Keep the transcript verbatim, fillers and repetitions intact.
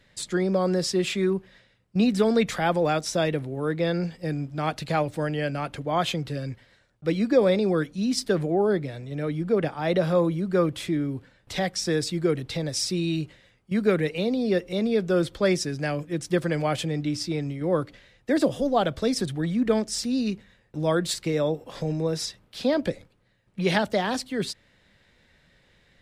stream on this issue needs only travel outside of Oregon and not to California, not to Washington. But you go anywhere east of Oregon, you know, you go to Idaho, you go to Texas, you go to Tennessee, you go to any any of those places. Now, it's different in Washington, D C and New York. There's a whole lot of places where you don't see large-scale homeless camping. You have to ask yourself,